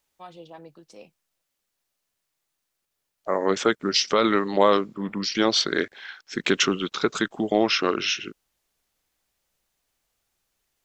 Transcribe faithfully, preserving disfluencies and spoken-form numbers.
Moi, j'ai jamais goûté. Alors ouais, c'est vrai que le cheval, euh, moi, d'où d'où je viens, c'est c'est quelque chose de très très courant. Je, je-